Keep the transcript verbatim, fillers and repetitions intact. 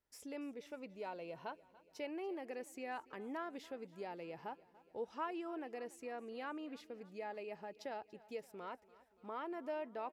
मुस्लिम् विश्वविद्यालयः, चेन्नै नगरस्य अण्णा विश्वविद्यालयः, ओहायो नगरस्य मियामी विश्वविद्यालयः च इत्यस्मात् मानद डा.